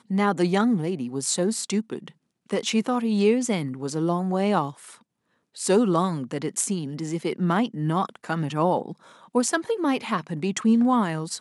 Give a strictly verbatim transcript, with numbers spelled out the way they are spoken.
Now the young lady was so stupid that she thought a year's end was a long way off, so long that it seemed as if it might not come at all, or something might happen between whiles.